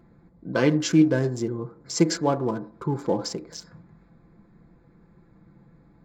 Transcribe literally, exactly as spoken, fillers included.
nine three nine Zero six one one two four six.